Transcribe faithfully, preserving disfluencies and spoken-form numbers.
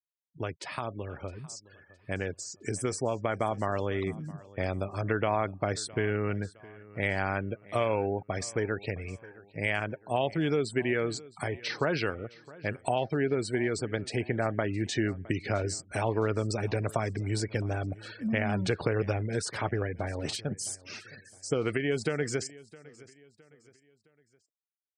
like toddlerhoods. And it's Is This Love by Bob Marley, and The Underdog by Spoon, and Oh by Sleater-Kinney. And all three of those videos I treasure, and all three of those videos have been taken down by YouTube because algorithms identified the music in them and declared them as copyright violations. So the videos don't exist.